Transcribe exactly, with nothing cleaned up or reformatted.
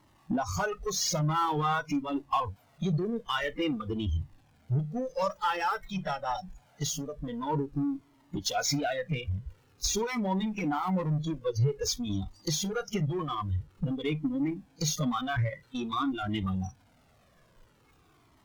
लखल्कुस समावाति वल अर्द, ये दोनों आयतें मदनी हैं। रुकू और आयात की तादाद इस सूरत में नौ रुकू पिचासी आयतें हैं। सूरह मोमिन के नाम और उनकी वजह तस्मिया, इस सूरत के दो नाम हैं। नंबर एक मोमिन, इसका माना है ईमान लाने वाला।